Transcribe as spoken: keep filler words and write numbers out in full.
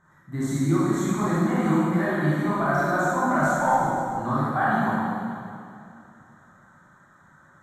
Decidió que su hijo del medio era el elegido para hacer las compras. ¡Ojo! No de pánico.